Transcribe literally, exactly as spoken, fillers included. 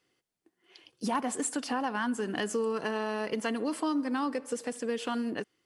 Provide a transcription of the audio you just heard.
Ja, das ist totaler Wahnsinn. Also äh, in seiner Urform, genau, gibt es das Festival schon